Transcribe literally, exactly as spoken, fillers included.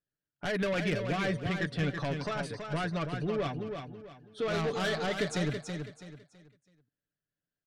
I had no idea. Why is Pinkerton called classic? Why is not the Blue Album? So I, I, I could say the.